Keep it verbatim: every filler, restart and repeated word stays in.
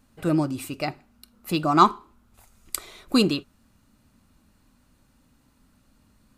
tue modifiche. Figo, no? Quindi